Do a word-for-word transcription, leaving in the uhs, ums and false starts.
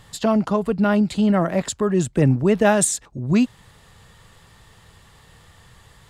On COVID nineteen, our expert has been with us week